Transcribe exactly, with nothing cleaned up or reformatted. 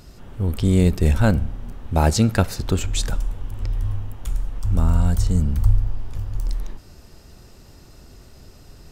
여기에 대한 마진 값을 또 줍시다. 마진